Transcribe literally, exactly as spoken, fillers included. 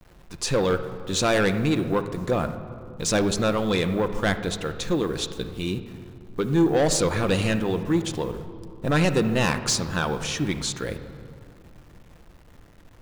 the tiller desiring me to work the gun, as I was not only a more practiced artillerist than he, but knew also how to handle a breech loader, and I had the knack somehow of shooting straight.